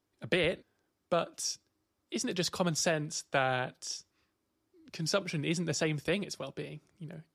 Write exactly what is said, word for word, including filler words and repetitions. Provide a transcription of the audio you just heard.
a bit, but isn't it just common sense that consumption isn't the same thing as well-being? You know,